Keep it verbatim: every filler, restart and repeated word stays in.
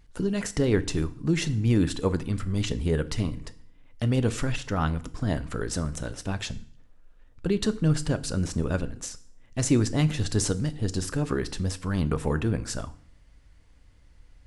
For the next day or two, Lucian mused over the information he had obtained, and made a fresh drawing of the plan for his own satisfaction. But he took no steps on this new evidence, as he was anxious to submit his discoveries to Miss Vrain before doing so.